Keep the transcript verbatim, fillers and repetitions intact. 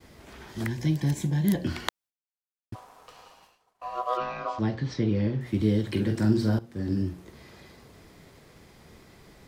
And I think that's about it. Like this video. If you did, give it a thumbs up, and